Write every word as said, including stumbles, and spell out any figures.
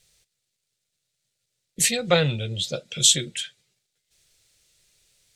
If he abandons that pursuit,